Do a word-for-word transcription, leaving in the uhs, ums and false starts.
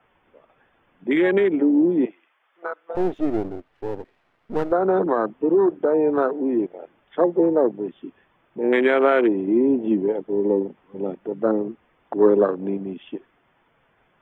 ဒီကနေ့လူဦးရေနှစ်သိန်းရှိတယ်လို့ပြောတယ်ဝန်ထမ်းတွေမှာသူတို့တိုင်းရင်းသားဦးရေက၆သိန်းလောက်ပဲရှိတယ်နိုင်ငံသားတွေကြီးပဲအကုန်လုံးဟလာတန်းကွယ်လောက်နေနေရှိ